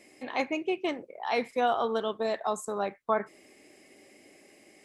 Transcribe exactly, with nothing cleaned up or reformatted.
And I think it can, I feel a little bit also like,